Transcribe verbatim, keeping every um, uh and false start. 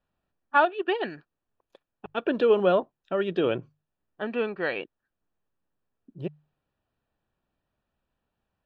How have you been? I've been doing well. How are you doing? I'm doing great. Yeah.